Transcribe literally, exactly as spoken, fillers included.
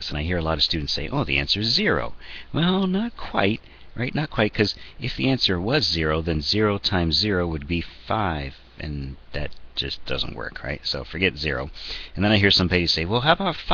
And I hear a lot of students say, oh, the answer is zero. Well, not quite, right? Not quite, because if the answer was zero, then zero times zero would be five, and that just doesn't work, right? So forget zero. And then I hear somebody say, well, how about five?